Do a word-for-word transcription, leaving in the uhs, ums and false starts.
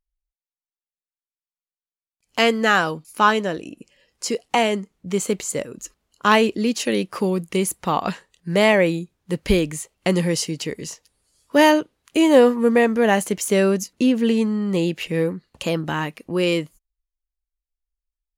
And now, finally, to end this episode, I literally called this part Mary, the Pigs, and Her Suitors. Well, you know, remember last episode, Evelyn Napier came back with